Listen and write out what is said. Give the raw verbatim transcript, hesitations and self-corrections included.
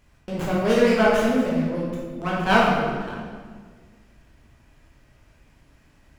In some later instructions, enabled one thousand.